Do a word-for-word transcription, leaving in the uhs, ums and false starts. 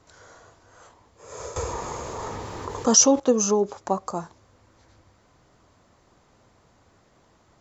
пошел ты в жопу пока